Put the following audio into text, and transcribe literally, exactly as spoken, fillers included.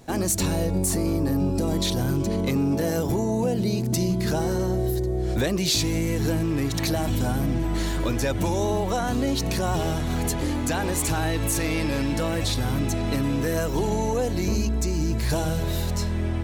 Dann ist halb zehn in Deutschland, in der Ruhe liegt die Kraft. Wenn die Scheren nicht klappern und der Bohrer nicht kracht, dann ist halb zehn in Deutschland, in der Ruhe liegt die Kraft.